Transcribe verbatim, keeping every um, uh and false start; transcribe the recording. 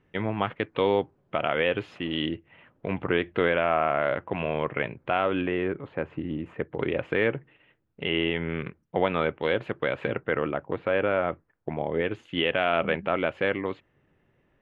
Vimos más que todo para ver si un proyecto era como rentable, o sea, si se podía hacer, em, o bueno, de poder se puede hacer, pero la cosa era como ver si era rentable hacerlo,